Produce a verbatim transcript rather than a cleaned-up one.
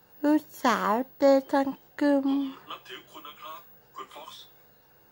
ลูกสาวเตทันกึมนับถือคุณนะครับคุณฟ็อกซ์